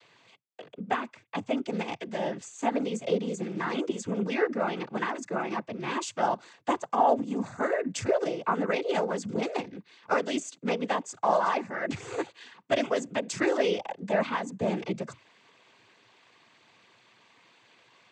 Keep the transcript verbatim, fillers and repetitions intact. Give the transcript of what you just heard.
back, I think, in the, the seventies, eighties, and nineties, when we were growing up, when I was growing up in Nashville, that's all you heard, truly, on the radio was women. Or at least, maybe that's all I heard. But it was, but truly, there has been a decline.